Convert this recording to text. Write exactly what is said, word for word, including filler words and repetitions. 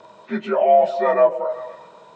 Get you all set up for